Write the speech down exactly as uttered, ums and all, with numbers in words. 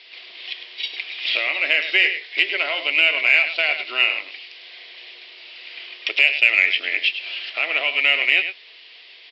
So I'm going to have Vic. He's going to hold the nut on the outside of the drum. Put that seven eighths wrench. I'm going to hold the nut on the inside.